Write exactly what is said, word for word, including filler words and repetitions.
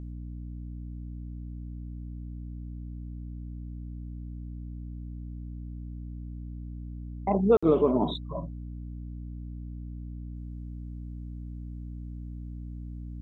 Eh, lo conosco.